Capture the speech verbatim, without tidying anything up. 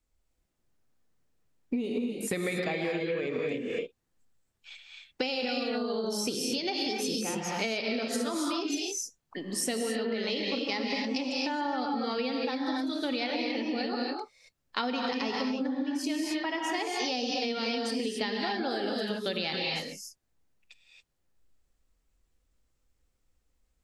Se me cayó el puente. Pero sí, tiene físicas. Eh, los zombies, según lo que leí, porque antes esto, no habían tantos tutoriales en el juego. Ahorita hay como unas misiones para hacer y ahí te van explicando lo de los tutoriales.